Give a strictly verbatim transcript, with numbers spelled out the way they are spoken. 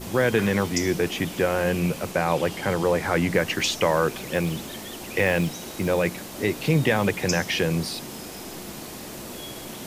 read an interview that you'd done about like kind of really how you got your start, and and you know like it came down to connections.